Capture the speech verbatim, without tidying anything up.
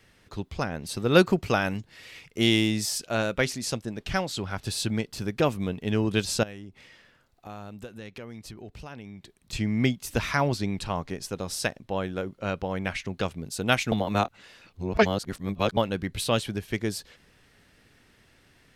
plan. So the local plan is uh, basically something the council have to submit to the government in order to say um, that they're going to or planning to meet the housing targets that are set by lo- uh, by national governments. So national might not be precise with the figures.